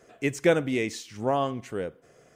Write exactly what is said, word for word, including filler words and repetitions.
It's going to be a strong trip.